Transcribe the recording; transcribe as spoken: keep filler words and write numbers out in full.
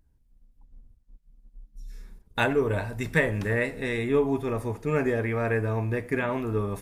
Allora, dipende, eh. Io ho avuto la fortuna di arrivare da un background dove ho